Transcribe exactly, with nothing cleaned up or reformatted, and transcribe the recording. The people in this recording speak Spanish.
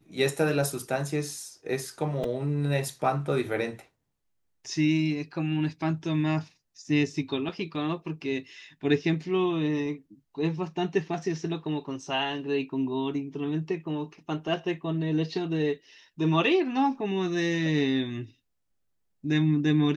Y esta de la sustancia es, es como un espanto diferente. Sí, es como un espanto más sí, psicológico, ¿no? Porque, por ejemplo, eh, es bastante fácil hacerlo como con sangre y con gore, y realmente como que espantaste con el hecho de, de morir, ¿no? Como de, de, de morir.